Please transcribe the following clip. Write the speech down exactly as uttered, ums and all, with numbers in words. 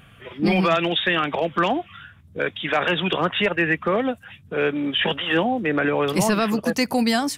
Nous, on va annoncer un grand plan euh, qui va résoudre un tiers des écoles euh, sur dix ans, mais malheureusement... Et ça va vous coûter combien ?